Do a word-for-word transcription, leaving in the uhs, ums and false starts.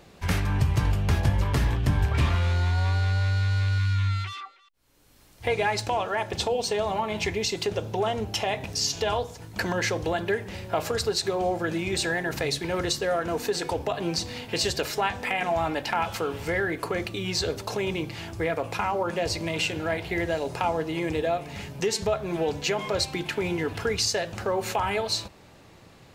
Hey guys, Paul at Rapids Wholesale. I want to introduce you to the Blendtec Stealth commercial blender. Uh, first, let's go over the user interface. We notice there are no physical buttons. It's just a flat panel on the top for very quick ease of cleaning. We have a power designation right here that'll power the unit up. This button will jump us between your preset profiles.